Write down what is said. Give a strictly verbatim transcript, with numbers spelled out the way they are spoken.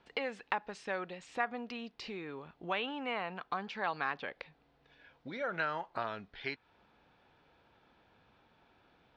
is episode seventy-two, weighing in on trail magic. We are now on page